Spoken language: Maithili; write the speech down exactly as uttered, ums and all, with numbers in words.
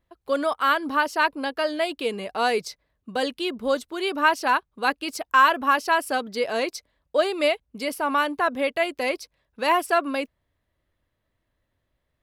कोनो आन भाषाक नकल नहि कयने अछि, बल्कि भोजपुरी भाषा वा किछु आर भाषासब जे अछि, ओहिमे जे समानता भेटैत अछि, वैह सब मै।